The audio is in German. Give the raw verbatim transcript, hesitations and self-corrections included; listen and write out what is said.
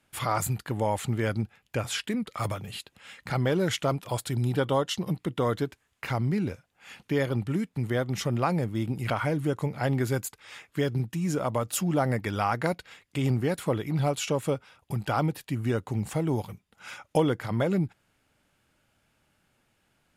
Phrasend geworfen werden. Das stimmt aber nicht. Kamelle stammt aus dem Niederdeutschen und bedeutet Kamille. Deren Blüten werden schon lange wegen ihrer Heilwirkung eingesetzt, werden diese aber zu lange gelagert, gehen wertvolle Inhaltsstoffe und damit die Wirkung verloren. Olle Kamellen